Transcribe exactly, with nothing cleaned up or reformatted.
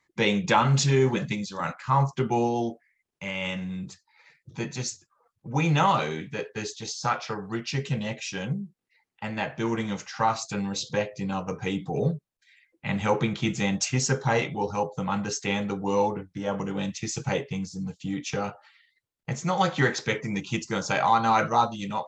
being done to, when things are uncomfortable, and that just, we know that there's just such a richer connection and that building of trust and respect in other people, and helping kids anticipate will help them understand the world and be able to anticipate things in the future. It's not like you're expecting the kids going to say, oh no, I'd rather you not